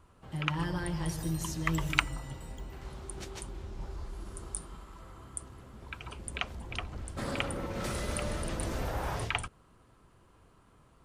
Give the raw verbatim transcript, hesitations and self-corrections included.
An ally has been slain.